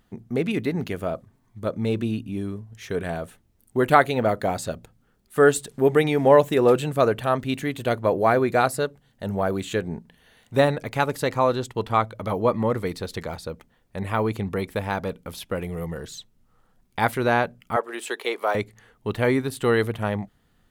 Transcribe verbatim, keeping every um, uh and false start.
Maybe you didn't give up, but maybe you should have. We're talking about gossip. First, we'll bring you moral theologian Father Tom Petrie to talk about why we gossip and why we shouldn't. Then, a Catholic psychologist will talk about what motivates us to gossip and how we can break the habit of spreading rumors. After that, our producer Kate Veik will tell you the story of a time